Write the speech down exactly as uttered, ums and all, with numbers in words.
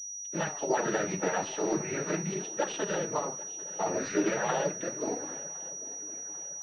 La loi de la libération lui est remise personnellement par le général de Gaulle.